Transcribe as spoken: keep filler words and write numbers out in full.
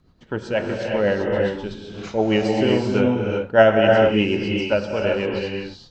per second squared, which is just what we assume the gravity to be, since that's what it is.